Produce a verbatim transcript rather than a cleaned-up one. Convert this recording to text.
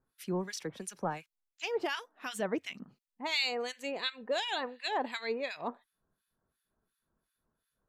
Fuel restrictions apply. Hey, Michelle. How's everything? Hey, Lindsay. I'm good. I'm good. How are you?